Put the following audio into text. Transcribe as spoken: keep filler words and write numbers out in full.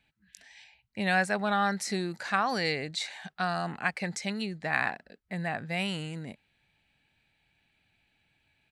You know, as I went on to college, um, I continued that in that vein.